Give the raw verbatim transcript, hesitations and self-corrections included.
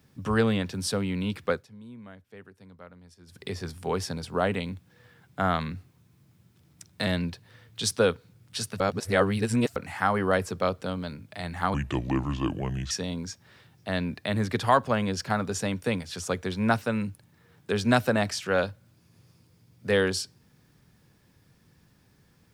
brilliant and so unique. But to me, my favorite thing about him is his is his voice and his writing, um, and just the just the and how he writes about them and, and how he delivers it when he sings, and and his guitar playing is kind of the same thing. It's just like there's nothing there's nothing extra. There's